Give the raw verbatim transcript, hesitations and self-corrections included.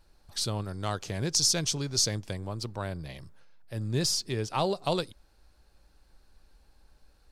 naloxone or Narcan. It's essentially the same thing. One's a brand name. And this is, I'll, I'll let you.